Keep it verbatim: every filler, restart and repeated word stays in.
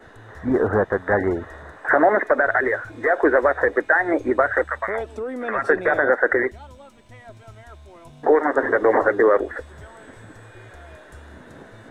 І гэта далей. Шановны спадар Олег, дзякуй за вашае пытанне і вашае прапановы. двадцать пятого сакавіка кожнага свядомага беларуса.